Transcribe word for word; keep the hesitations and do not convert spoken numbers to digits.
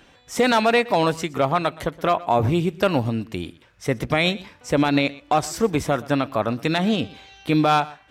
से नाम कौन ग्रह नक्षत्र अभिहित नुहंती, सेथिपाई सेमाने अश्रु विसर्जन करती नहीं किंबा